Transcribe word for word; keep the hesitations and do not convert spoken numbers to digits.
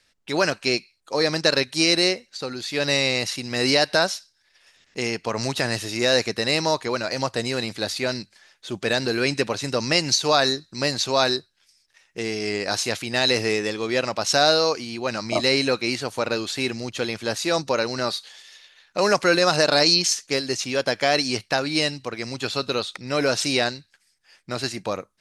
que bueno, que obviamente requiere soluciones inmediatas eh, por muchas necesidades que tenemos, que bueno, hemos tenido una inflación superando el veinte por ciento mensual, mensual, eh, hacia finales de- del gobierno pasado, y bueno, Ah, Milei lo que hizo fue reducir mucho la inflación por algunos, algunos problemas de raíz que él decidió atacar, y está bien porque muchos otros no lo hacían, no sé si por